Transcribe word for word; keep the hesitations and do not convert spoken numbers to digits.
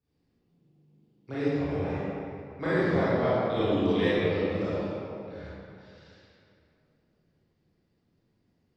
ไม่ได้ถอยอะไรไม่ได้ถอยเพราะว่าเราดูตัวเลขมันเพิ่มขึ้นตลอดนะครับ